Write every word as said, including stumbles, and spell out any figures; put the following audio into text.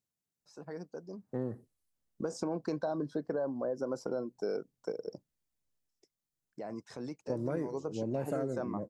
نفس الحاجات اللي بتقدم. امم. بس ممكن تعمل فكره مميزه مثلا ت... ت... يعني تخليك تقدم والله الموضوع ده بشكل والله حلو فعلا. يسمع.